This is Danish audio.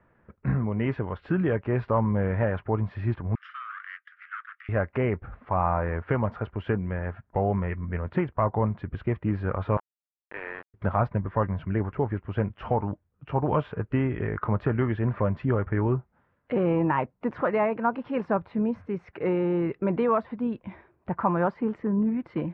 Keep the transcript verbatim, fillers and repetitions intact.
Monese, vores tidligere gæst, om øh, her, jeg spurgte hende til sidst, om hun det her gab fra øh, femogtres procent med borgere med minoritetsbaggrund til beskæftigelse, og så øh, den resten af befolkningen, som ligger på toogfirs procent. Tror du, tror du også, at det øh, kommer til at lykkes inden for en ti-årig periode? Øh, nej, det tror jeg, jeg er nok ikke helt så optimistisk, øh, men det er jo også fordi, der kommer jo også hele tiden nye til.